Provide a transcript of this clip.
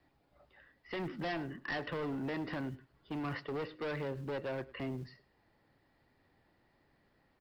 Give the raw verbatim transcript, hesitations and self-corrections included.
Since then, I told Linton he must whisper his bitter things.